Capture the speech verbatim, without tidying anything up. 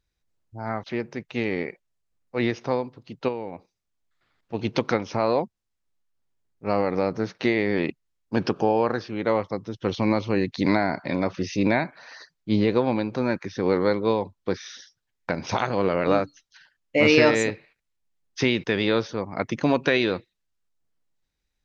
Ah, fíjate que hoy he estado un poquito, poquito cansado. La verdad es que me tocó recibir a bastantes personas hoy aquí en la, en la oficina y llega un momento en el que se vuelve algo, pues, cansado, la verdad. Sí, No tedioso. sé, sí, tedioso. ¿A ti cómo te ha ido?